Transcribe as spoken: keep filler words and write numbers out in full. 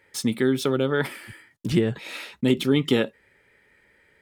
sneakers or whatever. Yeah. And they drink it.